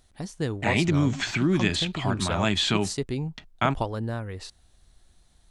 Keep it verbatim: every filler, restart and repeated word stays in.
As there was I need to move through this part of my life, so sipping I'm Apollinaris.